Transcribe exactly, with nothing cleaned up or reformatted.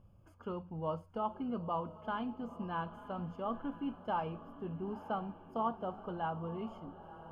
Group was talking about trying to snag some geography types to do some sort of collaboration.